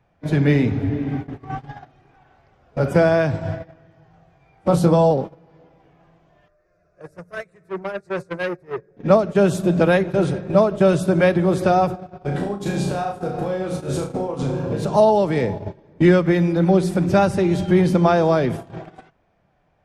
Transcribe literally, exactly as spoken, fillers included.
to me. But uh, first of all, it's a thank you to Manchester United. Not just the directors, not just the medical staff, the coaching staff, the players, the supporters. It's all of you. You have been the most fantastic experience of my life.